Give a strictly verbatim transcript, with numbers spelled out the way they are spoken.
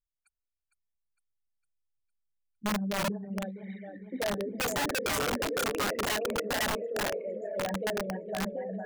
Ah, vale, vale, vale. Claro, interesante, porque la gente de la infancia